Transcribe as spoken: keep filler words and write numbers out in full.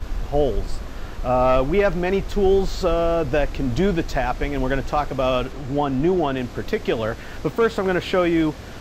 holes. Uh, we have many tools uh, that can do the tapping, and we're going to talk about one new one in particular. But first I'm going to show you